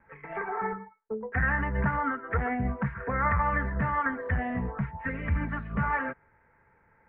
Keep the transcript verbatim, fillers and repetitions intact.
Panic on the brain, we're all just gone insane. Things are starting.